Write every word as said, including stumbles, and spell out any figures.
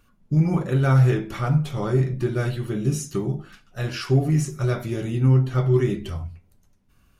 Unu el la helpantoj de la juvelisto alŝovis al la virino tabureton.